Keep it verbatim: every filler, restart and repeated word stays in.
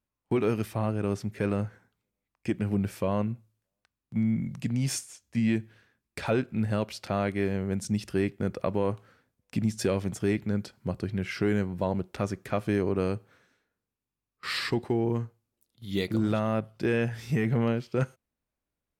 Holt eure Fahrräder aus dem Keller, geht eine Runde fahren, genießt die kalten Herbsttage, wenn es nicht regnet, aber genießt sie auch, wenn es regnet. Macht euch eine schöne warme Tasse Kaffee oder Schoko Jägermeister. Jägermeister.